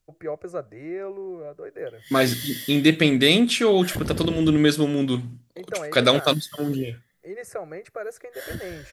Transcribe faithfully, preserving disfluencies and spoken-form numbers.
o pior pesadelo, a doideira. Mas independente ou, tipo, tá todo mundo no mesmo mundo? Então, tipo, cada um tá no seu mundinho? Inicialmente parece que é independente.